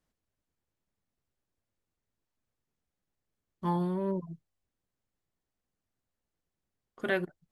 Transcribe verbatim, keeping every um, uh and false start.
어, 그래, 그래.